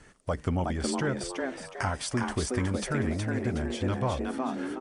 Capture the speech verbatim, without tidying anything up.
like the Mobius strip, actually twisting and turning in the dimension above.